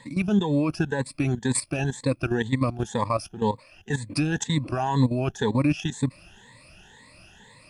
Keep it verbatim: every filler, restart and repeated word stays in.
Even the water that's being dispensed at the Rahima Moosa Hospital is dirty brown water. What is she supposed